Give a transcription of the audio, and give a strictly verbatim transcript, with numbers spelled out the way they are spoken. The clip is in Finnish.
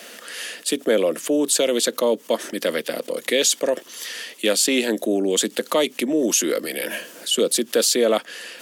Sitten meillä on food service-kauppa, mitä vetää toi Kespro. Ja siihen kuuluu sitten kaikki muu syöminen. Syöt sitten siellä